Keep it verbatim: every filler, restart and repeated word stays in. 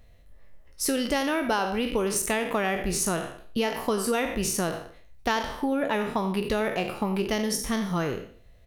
চুলতানৰ বাৱড়ী পৰিষ্কাৰ কৰাৰ পিছত, ইয়াক সজোৱাৰ পিছত, তাত সুৰ আৰু সংগীতৰ এক সংগীতানুষ্ঠান হয়।